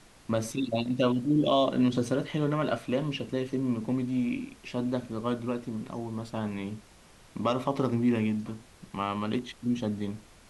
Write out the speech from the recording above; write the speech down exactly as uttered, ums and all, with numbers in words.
بس يعني انت بتقول اه المسلسلات حلوه، انما الافلام مش هتلاقي فيلم كوميدي شدك لغايه دلوقتي من اول مثلا ايه، بقى فتره كبيره جدا ما ما لقيتش فيلم شدني.